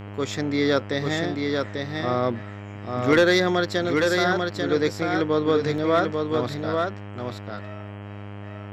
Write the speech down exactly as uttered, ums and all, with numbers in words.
Question दिए जाते हैं क्वेश्चन दिए जाते हैं जुड़े रहिए हमारे चैनल जुड़े रहिए हमारे चैनल देखने के लिए बहुत बहुत धन्यवाद बहुत बहुत धन्यवाद नमस्कार।